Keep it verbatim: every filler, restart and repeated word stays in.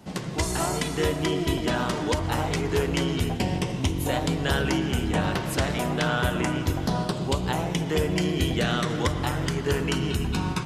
我爱的你呀，我爱的你，你在哪里呀，在哪里？我爱的你呀，我爱的你。